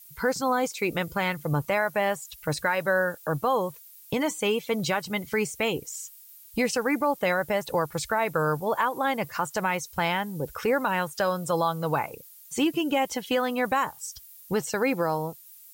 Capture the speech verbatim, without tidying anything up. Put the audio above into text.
Personalized treatment plan from a therapist, prescriber, or both in a safe and judgment-free space. Your Cerebral therapist or prescriber will outline a customized plan with clear milestones along the way, so you can get to feeling your best. With Cerebral,